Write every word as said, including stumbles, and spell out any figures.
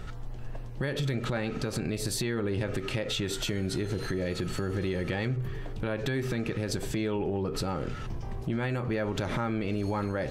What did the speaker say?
Ratchet and Clank doesn't necessarily have the catchiest tunes ever created for a video game, but I do think it has a feel all its own. You may not be able to hum any one Ratchet